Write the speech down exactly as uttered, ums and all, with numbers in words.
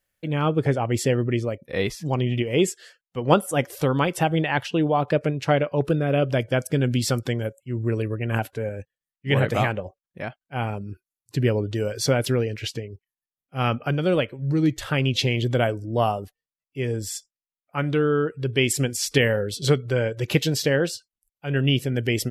now because obviously everybody's like Ace. wanting to do Ace. But once like Thermite's having to actually walk up and try to open that up, like that's going to be something that you really were going to have to you're going to have to about. handle. Yeah. Um, to be able to do it. So that's really interesting. Um, another like really tiny change that I love is under the basement stairs. So the the kitchen stairs underneath in the basement